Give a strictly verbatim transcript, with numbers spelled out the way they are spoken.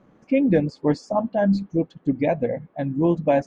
Kingdoms were sometimes grouped together and ruled by a